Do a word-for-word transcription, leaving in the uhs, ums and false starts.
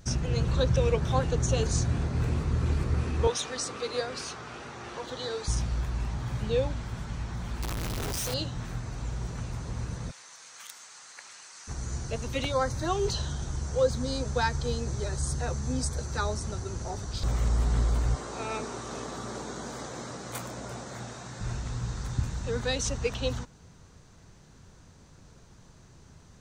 And then click the little part that says most recent videos or videos new. You'll see that the video I filmed was me whacking, yes, at least a thousand of them off a tree. Um, everybody said they came from